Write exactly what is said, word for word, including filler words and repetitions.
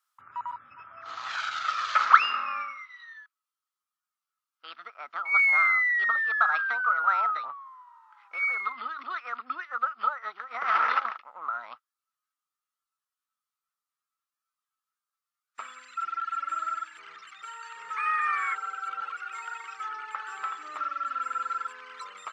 Don't look now. But I think we're landing. Oh my.